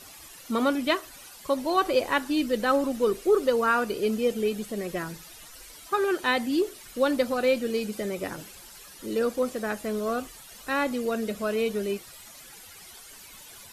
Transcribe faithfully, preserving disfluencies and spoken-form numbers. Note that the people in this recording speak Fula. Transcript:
Mamadou Dia ko goto e ardiɓe dawrugol ɓurɓe wawde e nder leydi Sénégal. Holon aadi wonde horejo leydi Sénégal? Léopold Sédar Senghor aadi wonde horejo leydi